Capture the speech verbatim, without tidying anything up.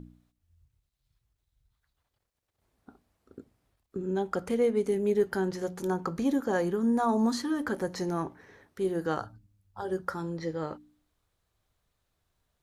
なんかテレビで見る感じだとなんかビルがいろんな面白い形のビルがある感じが。